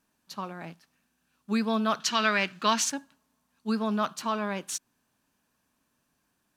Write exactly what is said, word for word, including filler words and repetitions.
tolerate. We will not tolerate gossip. We will not tolerate